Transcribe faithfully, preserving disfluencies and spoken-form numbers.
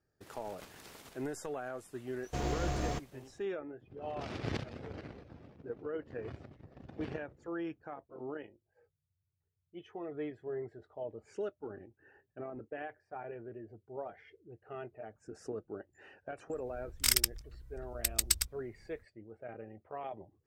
we call it. And this allows the unit to rotate. You can see on this yaw that rotates, we have three copper rings. Each one of these rings is called a slip ring, and on the back side of it is a brush that contacts the slip ring. That's what allows the unit to spin around three sixty without any problem.